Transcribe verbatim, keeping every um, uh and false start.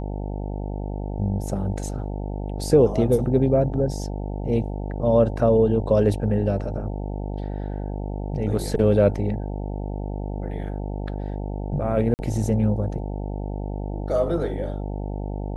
हम्म, शांत सा। उससे होती है बहुत कभी कभी बात बस। एक और था वो जो कॉलेज में मिल जाता था, एक सही है। उससे हो जाती है। बढ़िया। बाकी तो किसी से नहीं हो पाती। काबिल सही है।